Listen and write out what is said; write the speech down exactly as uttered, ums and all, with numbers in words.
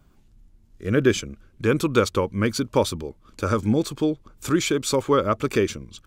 In addition, Dental Desktop makes it possible to have multiple three shape software applications